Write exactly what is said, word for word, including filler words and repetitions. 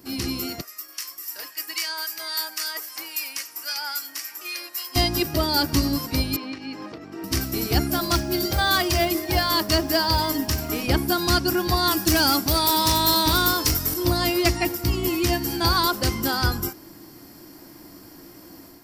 Только зря она носится и меня не погубит. Я сама хмельная ягода, я сама дурман трава. Знаю я, какие надо нам